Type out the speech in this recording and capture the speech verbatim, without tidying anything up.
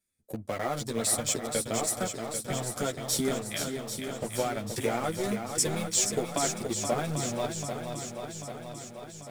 Кубараждилася, що câteodată am mâncat chelnea o vară întreagă, ți-am minte și cu o parte de bani